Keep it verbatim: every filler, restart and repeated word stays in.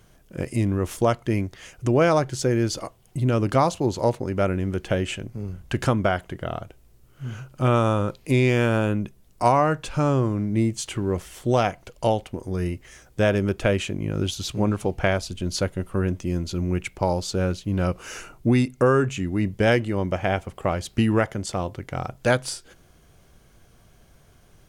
uh, in reflecting. The way I like to say it is, you know, the gospel is ultimately about an invitation mm. to come back to God. Mm. Uh, and our tone needs to reflect ultimately that invitation. You know, there's this wonderful passage in Second Corinthians in which Paul says, you know, we urge you, we beg you on behalf of Christ, be reconciled to God. That's